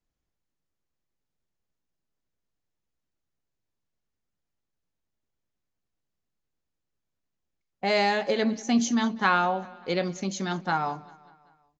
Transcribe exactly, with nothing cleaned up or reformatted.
É, ele é muito sentimental. Ele é muito sentimental.